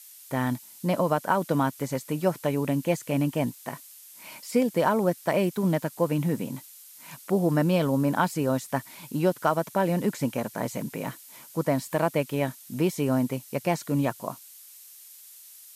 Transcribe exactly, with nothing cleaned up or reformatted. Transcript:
ne ovat automaattisesti johtajuuden keskeinen kenttä. Silti aluetta ei tunneta kovin hyvin. Puhumme mieluummin asioista, jotka ovat paljon yksinkertaisempia, kuten strategia, visiointi ja käskynjako.